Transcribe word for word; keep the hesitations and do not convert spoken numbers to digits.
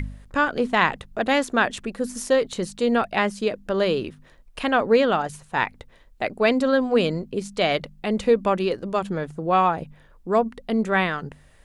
Partly that, but as much because the searchers do not as yet believe, cannot realise the fact, that Gwendolyn Wynne is dead and her body at the bottom of the Wye, robbed and drowned.